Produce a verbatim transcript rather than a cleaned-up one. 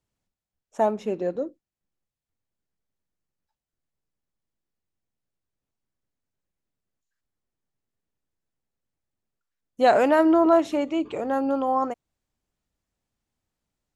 Sen bir şey diyordun. Ya önemli olan şey değil ki. Önemli olan o an